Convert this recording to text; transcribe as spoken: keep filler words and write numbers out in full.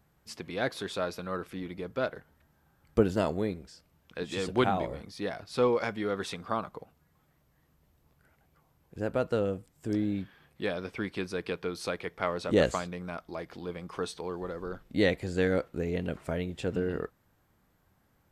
It's to be exercised in order for you to get better. But it's not wings. It's it it wouldn't power. be wings, yeah. So have you ever seen Chronicle? Is that about the three... Yeah, the three kids that get those psychic powers after yes. finding that, like, living crystal or whatever. Yeah, because they they end up fighting each other.